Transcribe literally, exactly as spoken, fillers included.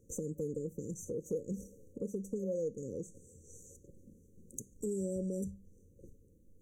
something go faster too. I should totally goes. Um,